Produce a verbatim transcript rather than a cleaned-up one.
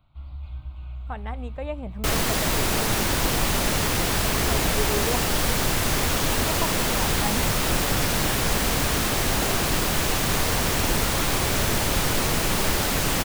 ก่อนหน้านี้ก็ยังเห็นทำตัวปกติ